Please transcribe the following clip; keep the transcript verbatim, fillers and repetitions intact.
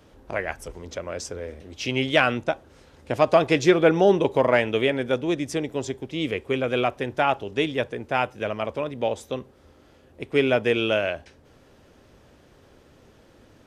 ragazza, cominciano a essere vicini gli Anta, che ha fatto anche il giro del mondo correndo, viene da due edizioni consecutive, quella dell'attentato, degli attentati della maratona di Boston e quella del